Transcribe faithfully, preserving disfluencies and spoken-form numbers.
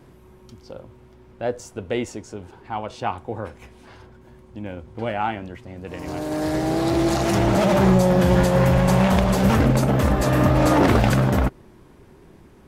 So that's the basics of how a shock works. You know, the way I understand it anyway.